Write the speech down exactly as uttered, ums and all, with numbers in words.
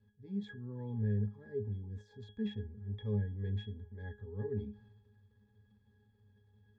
These rural men eyed me with suspicion until I mentioned macaroni.